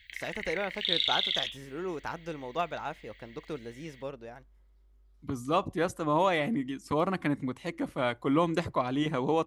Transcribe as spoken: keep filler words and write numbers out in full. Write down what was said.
ساعتها تقريبا فاكر قعدتوا تعتذروا له وتعدوا الموضوع بالعافيه، وكان دكتور لذيذ برضه يعني. بالظبط يا اسطى، ما هو يعني صورنا كانت مضحكه فكلهم ضحكوا عليها، وهو